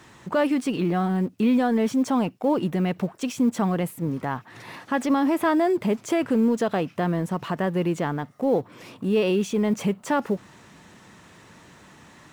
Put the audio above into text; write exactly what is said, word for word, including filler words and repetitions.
육아휴직 일 년, 일 년을 신청했고 이듬해 복직 신청을 했습니다. 하지만 회사는 대체 근무자가 있다면서 받아들이지 않았고 이에 A씨는 재차 복